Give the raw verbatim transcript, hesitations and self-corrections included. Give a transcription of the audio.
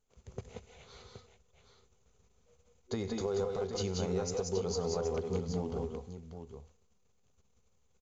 Ты твоя противная, я с тобой разговаривать не буду.